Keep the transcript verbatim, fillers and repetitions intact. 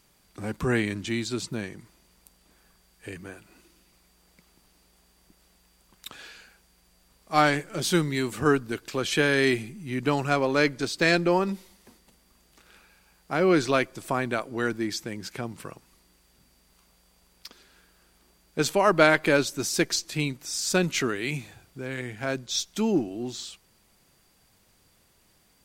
I pray in Jesus' name, amen. I assume you've heard the cliche, you don't have a leg to stand on. I always like to find out where these things come from. As far back as the sixteenth century, they had stools